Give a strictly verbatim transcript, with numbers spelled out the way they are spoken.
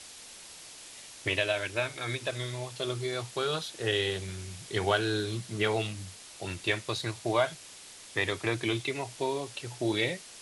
Mira, la verdad, a mí también me gustan los videojuegos. Eh, igual llevo un, un tiempo sin jugar, pero creo que el último juego que jugué